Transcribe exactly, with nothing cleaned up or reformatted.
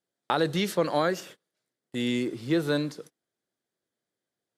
Alle die von euch, die hier sind